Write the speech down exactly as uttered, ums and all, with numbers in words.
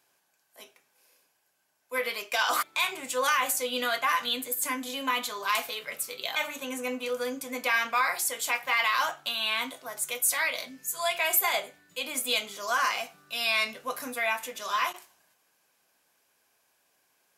Like, where did it go? End of July, so you know what that means. It's time to do my July favorites video. Everything is going to be linked in the down bar, so check that out, and let's get started. So like I said, it is the end of July, and what comes right after July?